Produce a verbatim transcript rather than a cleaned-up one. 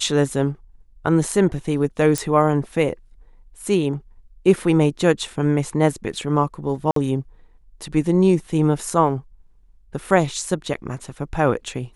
intellectualism, and the sympathy with those who are unfit, seem, if we may judge from Miss Nesbit's remarkable volume, to be the new theme of song, the fresh subject matter for poetry.